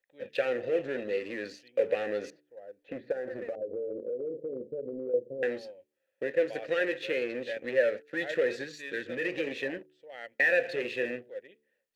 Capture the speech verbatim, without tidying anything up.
which John Holdren made. He was Obama's chief science advisor. And at one point he told the New York Times, when it comes to climate change, we have three choices. There's mitigation, adaptation,